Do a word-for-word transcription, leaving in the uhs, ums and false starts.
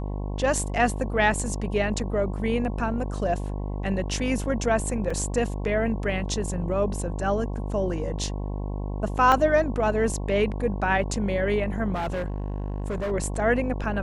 Just as the grasses began to grow green upon the cliff, and the trees were dressing their stiff, barren branches in robes of delicate foliage, the father and brothers bade good-bye to Mary and her mother, for they were starting upon a